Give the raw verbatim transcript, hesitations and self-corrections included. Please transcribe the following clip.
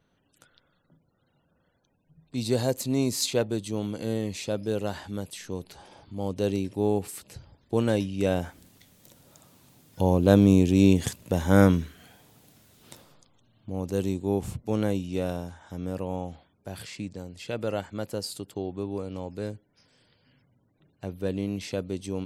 بی جهت نیست شب جمعه شب رحمت شد. مادری گفت بنیه عالمی ریخت به هم. مادری گفت بنیه همه را بخشیدند. شب رحمت است و توبه و انابه. اولین شب جمعه